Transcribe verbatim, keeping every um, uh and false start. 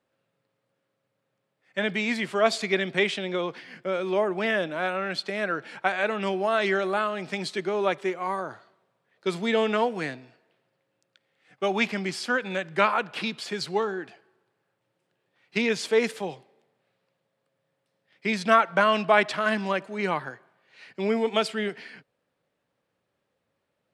And it'd be easy for us to get impatient and go, uh, Lord, when? I don't understand, or I, I don't know why you're allowing things to go like they are, because we don't know when. But we can be certain that God keeps his word. He is faithful. He's not bound by time like we are. And we must re-